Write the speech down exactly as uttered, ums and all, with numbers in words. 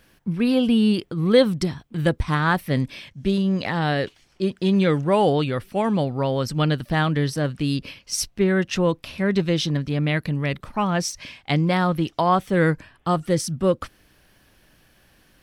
really lived the path and being uh, in, in your role, your formal role as one of the founders of the Spiritual Care Division of the American Red Cross, and now the author of this book,